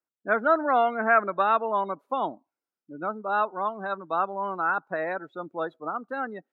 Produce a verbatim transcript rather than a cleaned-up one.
There's nothing wrong in having a Bible on a phone. There's nothing wrong in having a Bible on an iPad or someplace, but I'm telling you,